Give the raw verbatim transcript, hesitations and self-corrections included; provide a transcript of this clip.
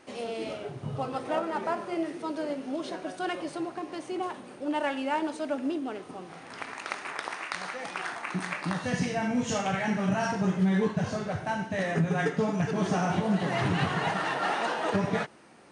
Eh, por mostrar una parte en el fondo de muchas personas que somos campesinas, una realidad de nosotros mismos en el fondo. No sé, no sé si da mucho alargando el rato porque me gusta, soy bastante redactor, las cosas a fondo. Porque